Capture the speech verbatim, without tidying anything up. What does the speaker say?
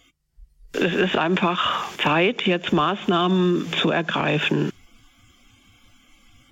Es ist einfach Zeit, jetzt Maßnahmen zu ergreifen.